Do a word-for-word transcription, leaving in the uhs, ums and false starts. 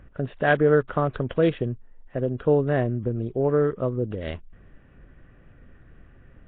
Constabular contemplation had until then been the order of the day.